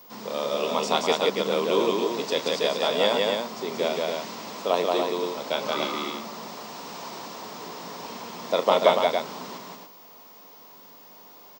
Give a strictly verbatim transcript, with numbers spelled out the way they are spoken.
ke rumah sakit terlebih dahulu, dicek kesehatannya, sehingga setelah itu akan diterbangkan.